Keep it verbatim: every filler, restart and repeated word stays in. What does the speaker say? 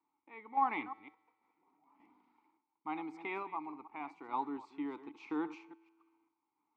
Hey, good morning. My name is Caleb. I'm one of the pastor elders here at the church.